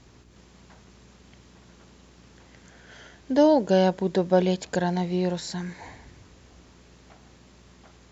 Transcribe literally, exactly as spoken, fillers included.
долго я буду болеть коронавирусом